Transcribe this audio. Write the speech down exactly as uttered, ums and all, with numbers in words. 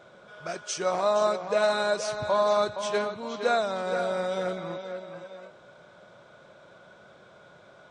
بچه ها دست پاچه بودن،